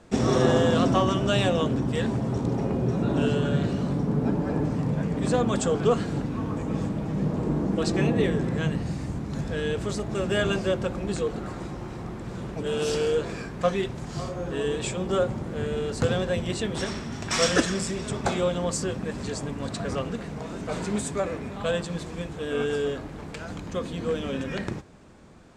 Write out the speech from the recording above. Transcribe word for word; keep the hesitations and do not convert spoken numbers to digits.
E, hatalarından yararlandık diye. E, güzel maç oldu. Başka ne diyebilirim yani? E, fırsatları değerlendiren takım biz olduk. E, tabii e, şunu da e, söylemeden geçemeyeceğim. Kalecimizin çok iyi oynaması neticesinde bu maçı kazandık. Kalecimiz süper. Kalecimiz bugün e, çok iyi bir oyun oynadı.